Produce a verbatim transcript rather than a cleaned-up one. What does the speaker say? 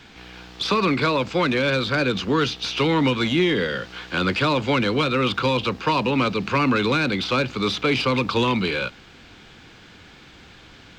Southern California has had its worst storm of the year, and the California weather has caused a problem at the primary landing site for the Space Shuttle Columbia.